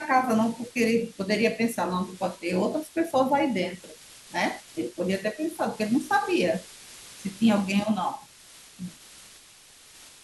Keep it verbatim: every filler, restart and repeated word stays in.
casa, não, porque ele poderia pensar, não, pode ter outras pessoas aí dentro, né? Ele podia ter pensado, porque ele não sabia se tinha alguém ou não.